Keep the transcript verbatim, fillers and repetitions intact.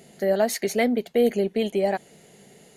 ja laskis lembit peeglil pildi ära.